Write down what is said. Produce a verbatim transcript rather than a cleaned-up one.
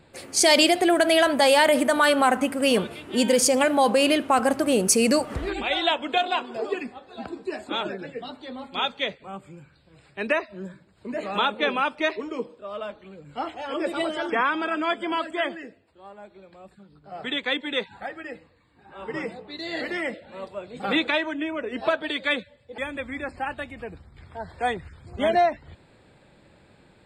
ശരീരത്തിലുടനീളം ദയാരഹിതമായി മർദ്ദിക്കുകയും ഈ ദൃശ്യങ്ങൾ മൊബൈലിൽ പകർത്തുകയും ചെയ്തു. ക്യാമറ നോക്കി മാഫ്കെ പിടി കൈ പിടി നീ കൈ വിട് നീ വിട് ഇപ്പൊ പിടി കൈ വീഡിയോ സ്റ്റാർട്ട് ആക്കിട്ടു കൈ